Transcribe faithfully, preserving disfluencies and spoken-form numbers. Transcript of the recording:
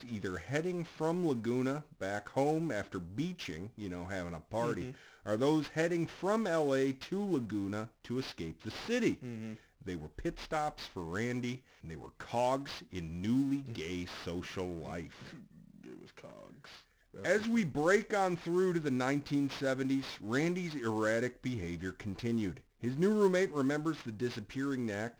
either heading from Laguna back home after beaching, you know, having a party, mm-hmm. are those heading from L A to Laguna to escape the city. Mm-hmm. They were pit stops for Randy, and they were cogs in newly gay social life. It was cogs. As we break on through to the nineteen seventies, Randy's erratic behavior continued. His new roommate remembers the disappearing night